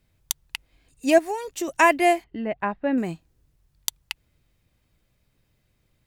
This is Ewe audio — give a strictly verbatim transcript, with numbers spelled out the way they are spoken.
Yevu ŋutsu aɖe le aƒe me.